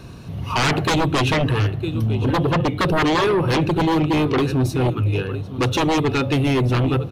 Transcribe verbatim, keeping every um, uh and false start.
Heart के जो patient हैं उनको बहुत दिक्कत हो रही है, हेल्थ के लिए उनकी बड़ी समस्या बन गया है। बच्चे भी बताते हैं एग्जाम का